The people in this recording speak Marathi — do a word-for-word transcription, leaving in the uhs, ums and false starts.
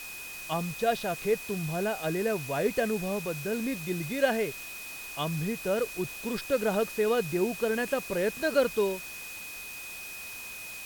आमच्या शाखेत तुम्हाला आलेल्या वाईट अनुभवाबद्दल मी दिलगीर आहे. आम्ही तर उत्कृष्ट ग्राहक सेवा देऊ करण्याचा प्रयत्न करतो.